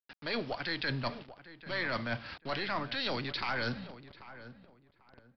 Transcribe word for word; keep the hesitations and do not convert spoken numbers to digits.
没我这真正，为什么呀？我这上面真有一茶人。